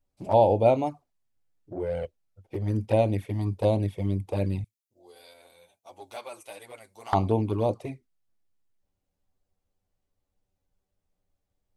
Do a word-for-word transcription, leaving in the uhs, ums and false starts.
اه اوباما، وفي مين تاني في مين تاني في مين تاني وابو جبل تقريبا الجون عندهم دلوقتي.